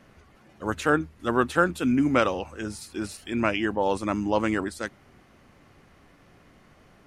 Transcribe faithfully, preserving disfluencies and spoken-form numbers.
The return, the return to nu metal is is in my earballs, and I'm loving every second.